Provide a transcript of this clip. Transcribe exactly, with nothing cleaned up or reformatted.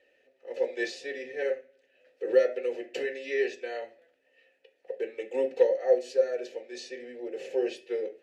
I'm from this city here. Been rapping over twenty years now. I've been in a group called Outsiders from this city. We were the first to